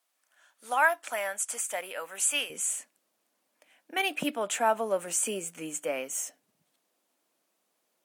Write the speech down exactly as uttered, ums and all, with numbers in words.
Laura plans to study overseas. Many people travel overseas these days.